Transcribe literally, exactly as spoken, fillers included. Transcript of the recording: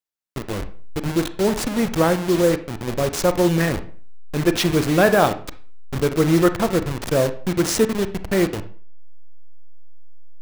that he was forcibly dragged away from her by several men, and that she was led out, and that when he recovered himself, he was sitting at the table.